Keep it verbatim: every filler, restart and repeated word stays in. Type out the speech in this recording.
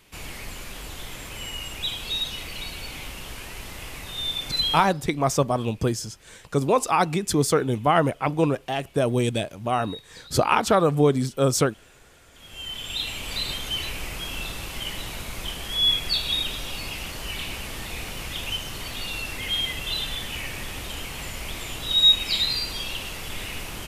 I had to take myself out of them places because once I get to a certain environment, I'm going to act that way in that environment. So I try to avoid these uh, certain.